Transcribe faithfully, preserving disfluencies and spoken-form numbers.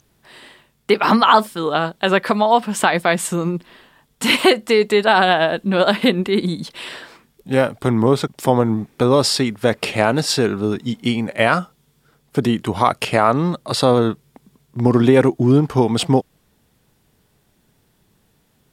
Det var meget federe. Altså, kom over på sci-fi-siden. Det er det, det, der er noget at hente i. Ja, på en måde så får man bedre set, hvad kerneselvet i en er. Fordi du har kernen, og så modulerer du udenpå med små